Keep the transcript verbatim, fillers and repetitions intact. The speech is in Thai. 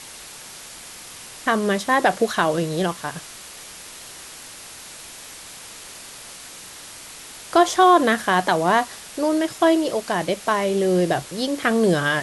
ธรรมชาติแบบภูเขาอย่างนี้เหรอคะก็ชอบนะคะแต่ว่านุ่นไม่ค่อยมีโอกาสได้ไปเลยแบบยิ่งทางเหนือ